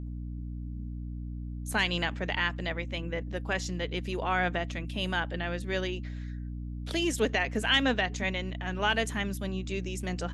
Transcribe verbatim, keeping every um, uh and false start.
signing up for the app and everything, that the question that if you are a veteran came up, and I was really pleased with that, because I'm a veteran, and, and a lot of times when you do these mental